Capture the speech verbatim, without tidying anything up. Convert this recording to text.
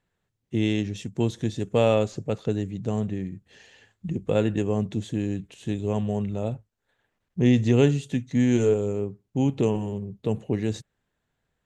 Et je suppose que c'est pas c'est pas très évident de de parler devant tout ce tout ce grand monde-là. Mais je dirais juste que, heu, pour ton ton projet